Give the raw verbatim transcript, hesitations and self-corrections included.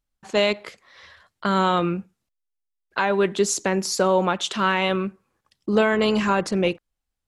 ethic. Um, I would just spend so much time learning how to make